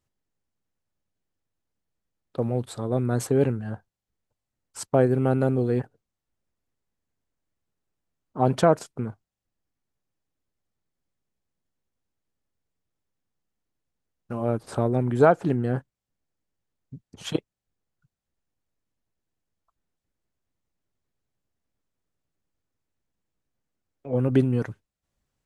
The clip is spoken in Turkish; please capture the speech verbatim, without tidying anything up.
Tom Holland sağlam, ben severim ya. Spider-Man'den dolayı. Uncharted mı? Ya, sağlam güzel film ya. Şey, onu bilmiyorum.